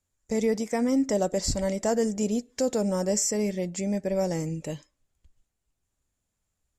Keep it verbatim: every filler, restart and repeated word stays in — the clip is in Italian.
Periodicamente la personalità del diritto tornò ad essere il regime prevalente.